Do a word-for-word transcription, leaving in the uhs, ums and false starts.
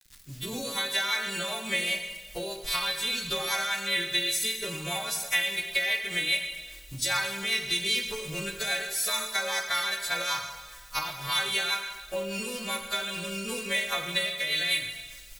दो हज़ार नौ में ओ फाजिल द्वारा निर्देशित मॉस एंड कैट में जाहिमे दिलीप हुनकर सह कलाकार छला आ भारिया उन्नू मक्कन मुन्नू में अभिनय कैलनि।